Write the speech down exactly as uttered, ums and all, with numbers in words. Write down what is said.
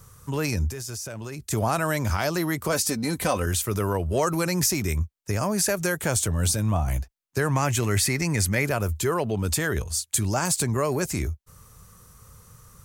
Assembly and disassembly to honoring highly requested new colors for their award-winning seating, they always have their customers in mind. Their modular seating is made out of durable materials to last and grow with you.